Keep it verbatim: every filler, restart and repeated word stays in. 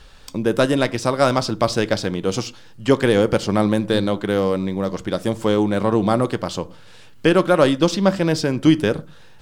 un detalle en la que salga además el pase de Casemiro. Eso es, yo creo, ¿eh? personalmente no creo en ninguna conspiración, fue un error humano que pasó. Pero claro, hay dos imágenes en Twitter